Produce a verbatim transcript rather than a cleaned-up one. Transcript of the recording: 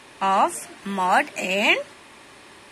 of mud and